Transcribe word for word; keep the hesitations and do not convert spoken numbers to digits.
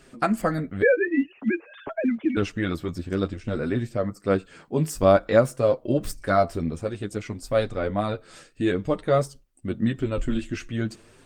Anfangen werde ich mit einem Kinderspiel, das wird sich relativ schnell erledigt haben jetzt gleich, und zwar Erster Obstgarten. Das hatte ich jetzt ja schon zwei, dreimal hier im Podcast, mit Miepel natürlich gespielt.